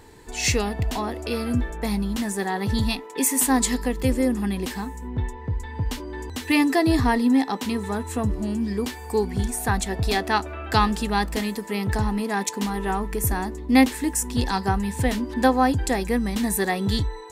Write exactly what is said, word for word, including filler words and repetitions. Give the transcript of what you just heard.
Shirt और earring पहनी नजर आ रही हैं। इसे साझा करते हुए उन्होंने लिखा, प्रियंका ने हाल ही में अपने वर्क फ्रॉम होम लुक को भी साझा किया था। काम की बात करें तो प्रियंका हमें राजकुमार राव के साथ नेटफ्लिक्स की आगामी फिल्म द व्हाइट टाइगर में नजर आएंगी।